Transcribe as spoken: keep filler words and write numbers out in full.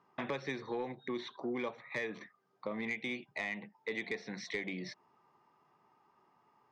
Campus is home to School of Health, Community and Education Studies.